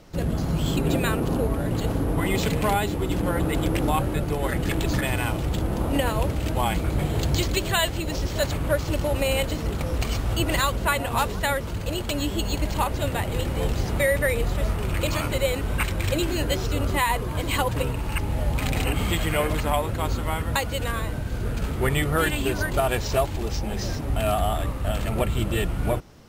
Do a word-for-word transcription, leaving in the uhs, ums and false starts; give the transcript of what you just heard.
A huge amount of cord. Were you surprised when you heard that you locked the door and kicked this man out? No. Why? Just because he was just such a personable man, just even outside in the office hours, anything, you, he, you could talk to him about anything. Just very, very interest, interested in anything that the students had and helping. Did you know he was a Holocaust survivor? I did not. When you heard you know, you this heard about his selflessness uh, uh, and what he did, what